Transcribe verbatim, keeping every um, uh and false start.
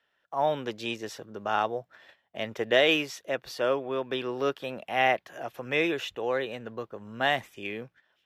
on the Jesus of the Bible. And today's episode, we'll be looking at a familiar story in the book of Matthew,